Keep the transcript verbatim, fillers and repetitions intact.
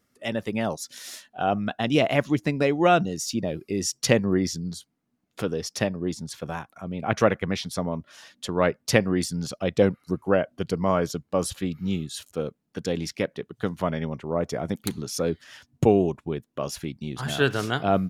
anything else. Um, and yeah, everything they run is, you know, is ten reasons for this, ten reasons for that. I mean, I try to commission someone to write ten reasons I don't regret the demise of BuzzFeed News for the Daily Skeptic, but couldn't find anyone to write it. I think people are so bored with BuzzFeed News I now. should have done that. Um,